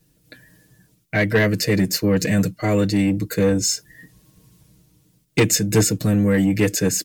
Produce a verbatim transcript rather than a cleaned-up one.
I gravitated towards anthropology because it's a discipline where you get to